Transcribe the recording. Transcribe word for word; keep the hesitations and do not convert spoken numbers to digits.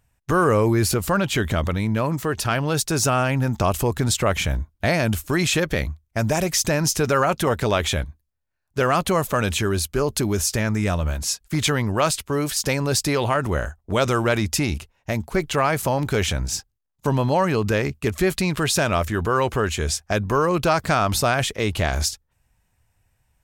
Burrow is a furniture company known for timeless design and thoughtful construction, and free shipping, and that extends to their outdoor collection. Their outdoor furniture is built to withstand the elements, featuring rust-proof stainless steel hardware, weather-ready teak, and quick-dry foam cushions. For Memorial Day, get fifteen percent off your Burrow purchase at burrow dot com slash A cast.